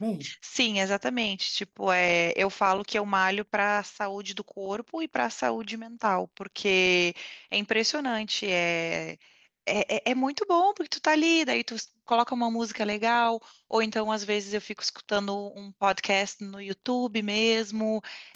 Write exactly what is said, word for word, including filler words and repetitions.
Sim, exatamente. Tipo, é, eu falo que eu malho para a saúde do corpo e para a saúde mental, porque é impressionante, é, é, é é muito bom, porque tu tá ali, daí tu coloca uma música legal, ou então às vezes eu fico escutando um podcast no YouTube mesmo,